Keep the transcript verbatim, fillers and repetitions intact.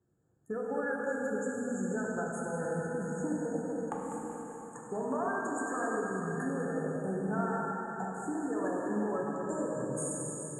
结婚的跟只是一样感受的。Well, Marge is trying to be good and not accumulate more things.